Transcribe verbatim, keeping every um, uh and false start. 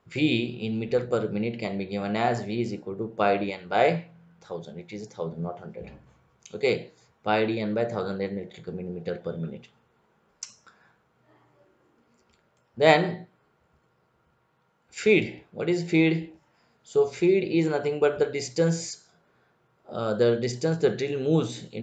V in meter per minute can be given as V is equal to pi d n by one thousand. It is one thousand, not one hundred. Okay, pi d n by one thousand, then it will come in meter per minute. Then feed. What is feed? So feed is nothing but the distance uh, the distance the drill moves in